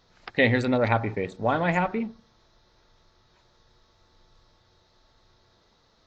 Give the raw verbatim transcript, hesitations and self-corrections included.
Okay, here's another happy face. Why am I happy?